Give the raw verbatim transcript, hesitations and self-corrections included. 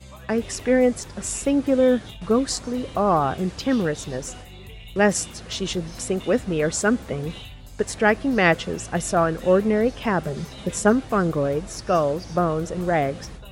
I experienced a singular, ghostly awe and timorousness, lest she should sink with me or something. But striking matches, I saw an ordinary cabin with some fungoids, skulls, bones, and rags,